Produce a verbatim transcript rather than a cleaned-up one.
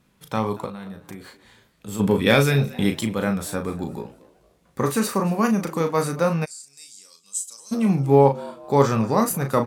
та виконання тих зобов'язань, які бере на себе Google. Процес формування такої бази даних не є одностороннім, бо кожен власник